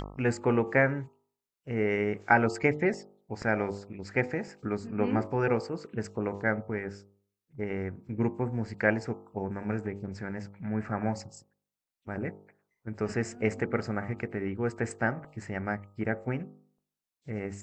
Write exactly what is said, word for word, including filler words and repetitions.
les colocan eh, a los jefes, o sea, los, los jefes, los, los Ujú. más poderosos, les colocan pues eh, grupos musicales o, o nombres de canciones muy famosas, ¿vale? Entonces, este Ah, personaje que te digo, este Stamp, que se llama Kira Queen,